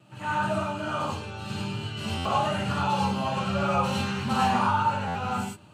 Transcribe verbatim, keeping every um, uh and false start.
I don't know. All I know, all I know. My heart.